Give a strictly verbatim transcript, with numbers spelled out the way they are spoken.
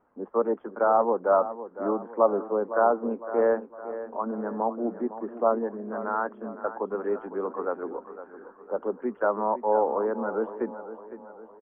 ne stvoreći pravo da ljudi slave svoje praznike, oni ne mogu biti slavljeni na način tako da vrijeđi bilo koga drugog. Dakle, pričamo o, o jednoj vrsti